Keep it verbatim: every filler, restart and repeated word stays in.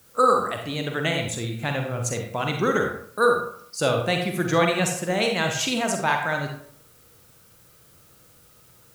er at the end of her name. So you kind of want to say Bonnie Bruder, er. So thank you for joining us today. Now she has a background that